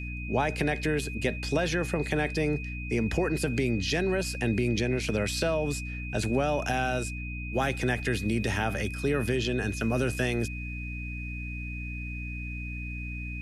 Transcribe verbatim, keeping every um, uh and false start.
why connectors get pleasure from connecting, the importance of being generous and being generous with ourselves, as well as why connectors need to have a clear vision and some other things.